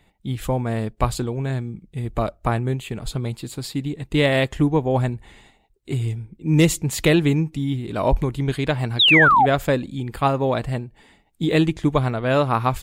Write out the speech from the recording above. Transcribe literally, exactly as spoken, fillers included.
i form af Barcelona, øh, Bayern München og så Manchester City, at det er klubber, hvor han øh, næsten skal vinde de, eller opnå de meritter, han har gjort, i hvert fald i en grad, hvor at han i alle de klubber, han har været, har haft